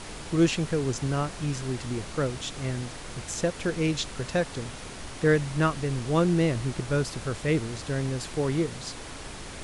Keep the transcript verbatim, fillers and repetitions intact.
Grushenka was not easily to be approached, and, except her aged protector, there had not been one man who could boast of her favors during those four years.